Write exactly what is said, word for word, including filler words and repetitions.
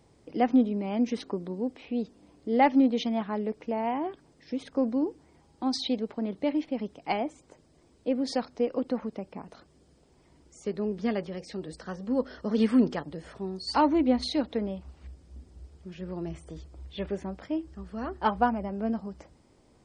l'avenue du Maine jusqu'au bout, puis l'avenue du Général Leclerc jusqu'au bout. Ensuite, vous prenez le périphérique Est et vous sortez autoroute A quatre. C'est donc bien la direction de Strasbourg. Auriez-vous une carte de France? Ah oui, bien sûr, tenez. Je vous remercie. Je vous en prie. Au revoir. Au revoir, madame, bonne route.